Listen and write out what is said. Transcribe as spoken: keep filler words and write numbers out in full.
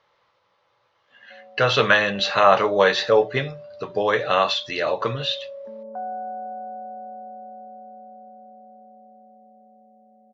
"Does a man's heart always help him?" the boy asked the alchemist.